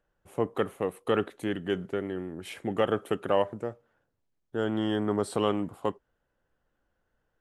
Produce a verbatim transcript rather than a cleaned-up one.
بفكر في أفكار كتير جدا، يعني مش مجرد فكرة واحدة. يعني إنه مثلا بفكر